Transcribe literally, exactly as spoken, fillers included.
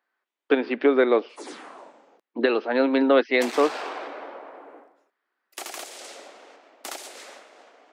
principios de los de los años mil novecientos.